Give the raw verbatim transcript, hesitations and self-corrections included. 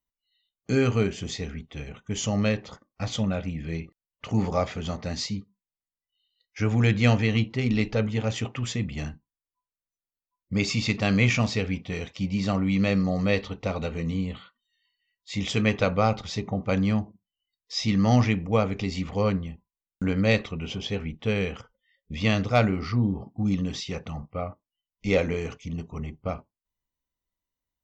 Heureux ce serviteur que son maître, à son arrivée, trouvera faisant ainsi. Je vous le dis en vérité, il l'établira sur tous ses biens. Mais si c'est un méchant serviteur qui dit en lui-même « Mon maître tarde à venir », s'il se met à battre ses compagnons, s'il mange et boit avec les ivrognes, le maître de ce serviteur viendra le jour où il ne s'y attend pas et à l'heure qu'il ne connaît pas.